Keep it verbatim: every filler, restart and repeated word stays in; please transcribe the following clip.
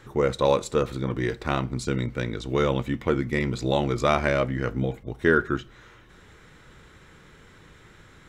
Quest, all that stuff is going to be a time-consuming thing as well. And if you play the game as long as I have, you have multiple characters.